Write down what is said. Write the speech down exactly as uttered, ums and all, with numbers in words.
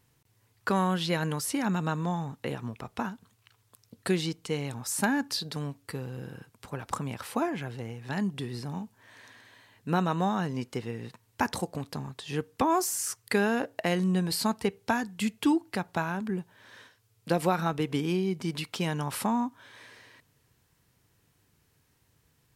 Quand j'ai annoncé à ma maman et à mon papa que j'étais enceinte, donc euh, pour la première fois, j'avais vingt-deux ans, ma maman, elle n'était pas trop contente. Je pense qu'elle ne me sentait pas du tout capable d'avoir un bébé, d'éduquer un enfant.